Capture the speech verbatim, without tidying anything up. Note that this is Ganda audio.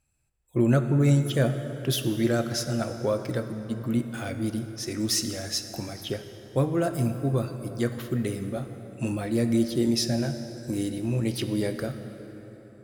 Olunaku lw'enkya tusuubira akasana okwakira ku diguli abiri Selusiyasi ku makya, wabula enkuba ejja kufudemba mu malya g'ekyemisana ng'erimu ne kibuyaga